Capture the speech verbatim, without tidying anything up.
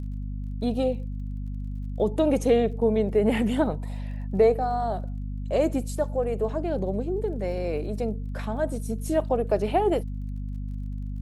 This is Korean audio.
이게 어떤 게 제일 고민되냐면 내가 애 뒤치다꺼리도 하기가 너무 힘든데 이젠 강아지 뒤치다꺼리까지 해야 되